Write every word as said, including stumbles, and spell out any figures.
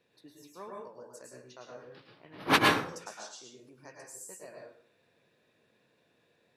to throw bullets at each other, and if people touched you, you had to sit out.